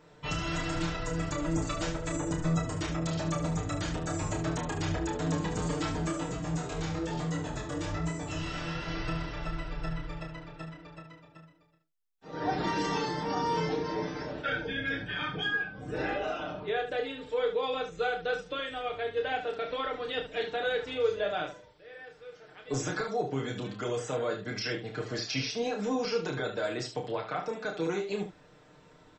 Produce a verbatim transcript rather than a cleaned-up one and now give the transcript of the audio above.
И отдадим свой голос за достойного кандидата, которому нет альтернативы для нас. За кого поведут голосовать бюджетников из Чечни, вы уже догадались по плакатам, которые им